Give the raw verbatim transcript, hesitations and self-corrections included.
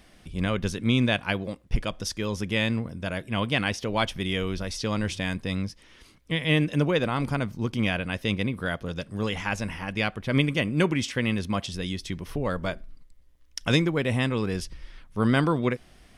You know, does it mean that I won't pick up the skills again? That I, you know, again, I still watch videos, I still understand things. And, and the way that I'm kind of looking at it, and I think any grappler that really hasn't had the opportunity, I mean, again, nobody's training as much as they used to before, but I think the way to handle it is remember what it,